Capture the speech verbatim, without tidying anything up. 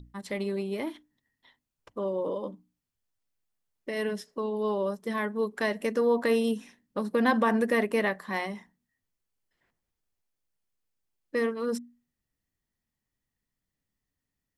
चढ़ी हुई है। तो फिर उसको वो झाड़ फूक करके तो वो कहीं उसको ना बंद करके रखा है। फिर वो